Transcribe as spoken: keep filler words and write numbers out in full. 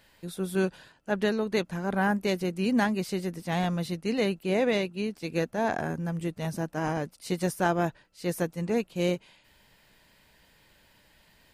수수 답델록대 다가란 때제디 난게 시제디 자야마시 딜레 계획이 지게다 남주 댄사다 시제사바 시사딘데 게